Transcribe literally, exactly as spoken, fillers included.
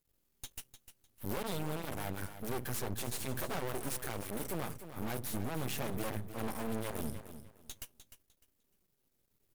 Yanayin wannan rana zai kasance cikin kadawar iska mai ni'ima a maki goma sha biyar na ma'aunin yanayi.